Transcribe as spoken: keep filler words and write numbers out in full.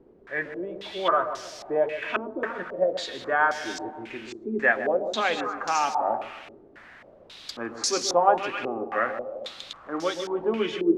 and three-quarter, they're copper protect adapters. If you can see that, one side is copper, and it slips onto copper, and what you would do is you would